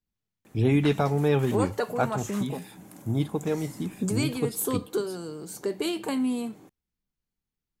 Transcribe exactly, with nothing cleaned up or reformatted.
J'ai eu des parents merveilleux, вот такую attentifs, машинку. Ni trop permissif, две ni trop тысячи девятьсот strict. С копейками.